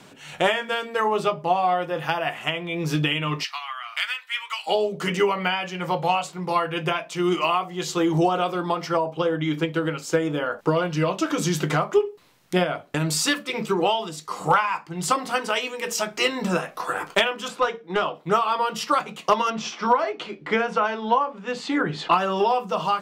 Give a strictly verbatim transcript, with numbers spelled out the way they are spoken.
And then there was a bar that had a hanging Zdeno Chara. And then people go, oh, could you imagine if a Boston bar did that too? Obviously, what other Montreal player do you think they're going to say there? Brian Gionta, because he's the captain? Yeah. And I'm sifting through all this crap, and sometimes I even get sucked into that crap. And I'm just like, no, no, I'm on strike. I'm on strike because I love this series. I love the hockey.